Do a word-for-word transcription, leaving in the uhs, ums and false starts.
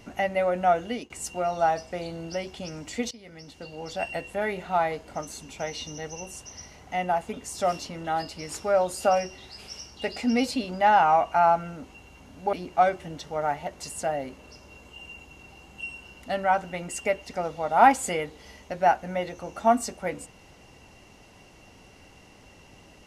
and there were no leaks. Well, they've been leaking tritium into the water at very high concentration levels, and I think strontium ninety as well. So the committee now um, will be open to what I had to say. And rather being sceptical of what I said about the medical consequences,